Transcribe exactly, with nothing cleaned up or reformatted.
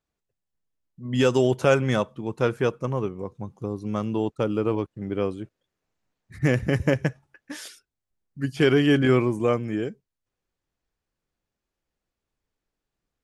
Ya da otel mi yaptık? Otel fiyatlarına da bir bakmak lazım. Ben de otellere bakayım birazcık. Bir kere geliyoruz lan diye.